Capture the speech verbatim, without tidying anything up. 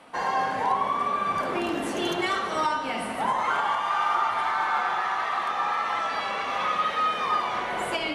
Bettina August.